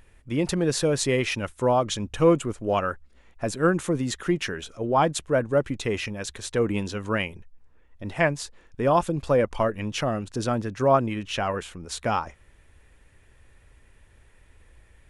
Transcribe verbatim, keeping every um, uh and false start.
The intimate association of frogs and toads with water has earned for these creatures a widespread reputation as custodians of rain, and hence they often play a part in charms designed to draw needed showers from the sky.